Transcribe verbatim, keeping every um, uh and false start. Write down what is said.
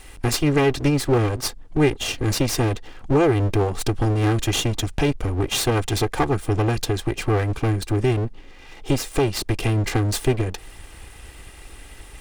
as he read these words, which, as he said, were endorsed upon the outer sheet of paper which served as a cover for the letters which were enclosed within, his face became transfigured.